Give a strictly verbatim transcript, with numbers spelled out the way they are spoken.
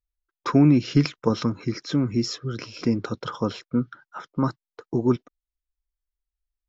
Түүний хэл болон хэлцүүн хийсвэрлэлийн тодорхойлолт нь автомат өгүүлбэр.